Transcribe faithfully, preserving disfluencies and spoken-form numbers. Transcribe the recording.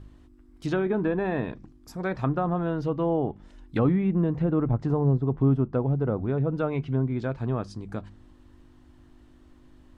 기자회견 내내 상당히 담담하면서도 여유 있는 태도를 박지성 선수가 보여줬다고 하더라고요. 현장에 김현기 기자가 다녀왔으니까.